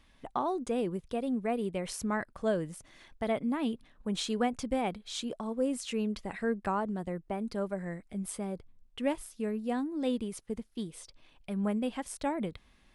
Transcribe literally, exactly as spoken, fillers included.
all day with getting ready their smart clothes, but at night, when she went to bed, she always dreamed that her godmother bent over her and said, "Dress your young ladies for the feast, and when they have started,